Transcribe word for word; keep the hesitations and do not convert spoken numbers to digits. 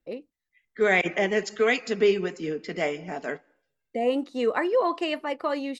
Great. And it's great to be with you today, Heather. Thank you. Are you okay if I call you